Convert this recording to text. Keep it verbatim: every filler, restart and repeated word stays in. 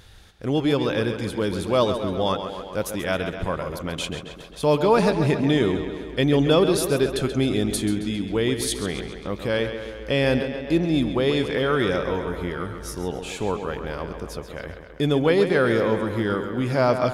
And we'll be able to edit these waves as well if we want. That's the additive part I was mentioning. So I'll go ahead and hit New, and you'll notice that it took me into the wave screen, okay? And in the wave area over here, it's a little short right now, but that's okay. In the wave area over here, we have a